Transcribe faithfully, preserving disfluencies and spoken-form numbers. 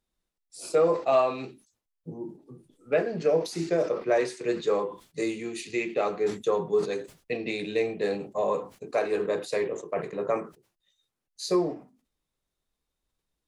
So, um, when a job seeker applies for a job, they usually target job boards like Indeed, LinkedIn, or the career website of a particular company. So,